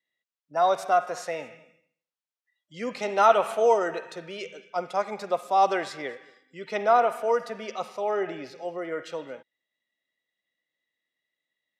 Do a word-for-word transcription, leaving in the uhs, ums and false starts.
Now it's not the same. You cannot afford to be, I'm talking to the fathers here, you cannot afford to be authorities over your children.